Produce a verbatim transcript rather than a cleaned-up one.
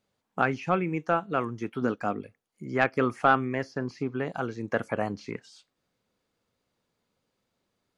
Això limita la longitud del cable, ja que el fa més sensible a les interferències.